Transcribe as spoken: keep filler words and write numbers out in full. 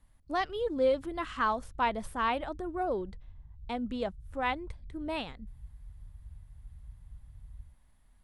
Let me live in a house by the side of the road and be a friend to man.